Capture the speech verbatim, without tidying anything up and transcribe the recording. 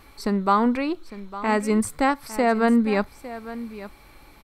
boundary, as in step seven we have